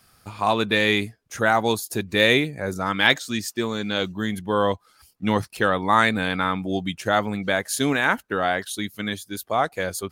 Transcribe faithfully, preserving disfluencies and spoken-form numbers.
holiday travels today, as I'm actually still in uh, Greensboro, North Carolina, and I will be traveling back soon after I actually finish this podcast. So